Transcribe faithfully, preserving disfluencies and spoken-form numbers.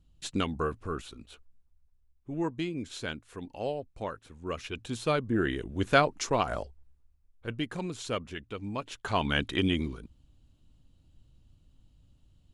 number of persons who were being sent from all parts of Russia to Siberia without trial had become a subject of much comment in England.